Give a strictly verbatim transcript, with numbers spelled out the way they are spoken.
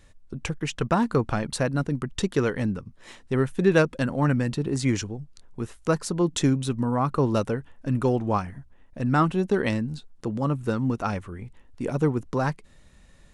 The Turkish tobacco pipes had nothing particular in them. They were fitted up and ornamented as usual, with flexible tubes of Morocco leather and gold wire, and mounted at their ends, the one of them with ivory, the other with black